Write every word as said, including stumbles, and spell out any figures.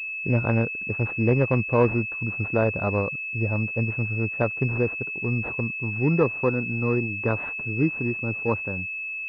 nach einer etwas längeren Pause tut es uns leid, aber wir haben es endlich schon geschafft, hinzusetzen mit unserem wundervollen neuen Gast. Willst du dich mal vorstellen?